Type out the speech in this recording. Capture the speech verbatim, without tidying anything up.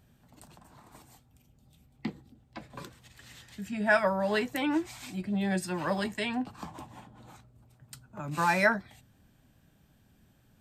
If you have a rolly thing, you can use the rolly thing, a briar.